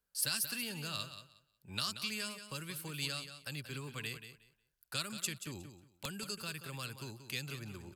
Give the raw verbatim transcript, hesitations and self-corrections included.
శాస్త్రీయంగా నాక్లియా పర్విఫోలియా అని పిలువబడే కరం చెట్టు పండుగ కార్యక్రమాలకు కేంద్ర బిందువు.